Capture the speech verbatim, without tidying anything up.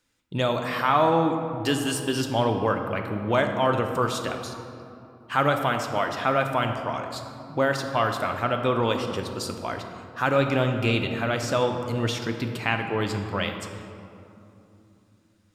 You know, how does this business model work? Like, what are the first steps? How do I find suppliers? How do I find products? Where are suppliers found? How do I build relationships with suppliers? How do I get ungated? How do I sell in restricted categories and brands?